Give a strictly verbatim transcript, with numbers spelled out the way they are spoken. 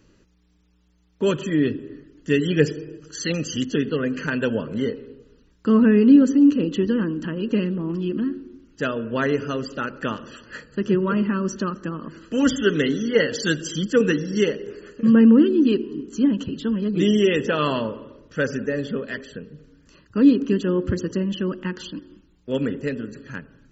過去這一個星期最多人看的網頁，過去呢個星期最多人睇嘅網頁咧，叫 white house dot gov， 就叫 white house dot gov。不是每一頁，是其中的一頁。唔係每一頁，只係其中嘅一頁。呢頁叫 presidential action， 嗰頁叫做 presidential action。我每天都去看。